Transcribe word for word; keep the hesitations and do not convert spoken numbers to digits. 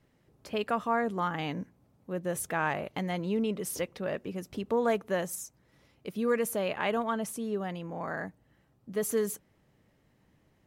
take a hard line with this guy, and then you need to stick to it, because people like this, if you were to say, I don't want to see you anymore, this is